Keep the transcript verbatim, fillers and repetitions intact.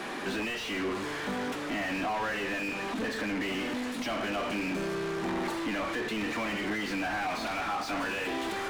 there's an issue, and already then it's going to be jumping up in, you know, fifteen to twenty degrees in the house on a hot summer day.